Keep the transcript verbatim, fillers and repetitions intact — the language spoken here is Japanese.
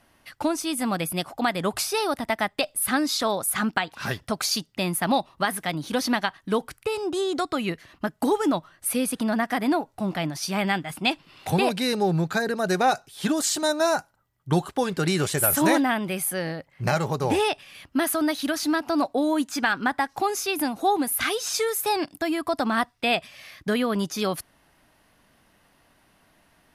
今シーズンもですね、ここまでろくしあいを戦ってさんしょうさんぱい、はい、得失点差もわずかに広島がろくてんリードという、まあ、五分の成績の中での今回の試合なんですね。このゲームを迎えるまでは広島がろくポイントリードしてたんですね。そうなんです。なるほど。で、まあ、そんな広島との大一番、また今シーズンホーム最終戦ということもあって、土曜日曜